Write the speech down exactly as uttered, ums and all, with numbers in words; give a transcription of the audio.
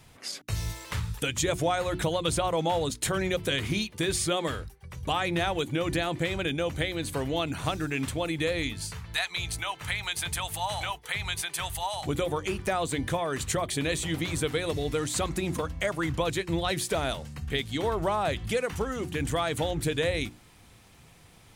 The Jeff Weiler Columbus Auto Mall is turning up the heat this summer. Buy now with no down payment and no payments for one hundred twenty days. That means no payments until fall. No payments until fall. With over eight thousand cars, trucks, and S U Vs available, there's something for every budget and lifestyle. Pick your ride, get approved, and drive home today.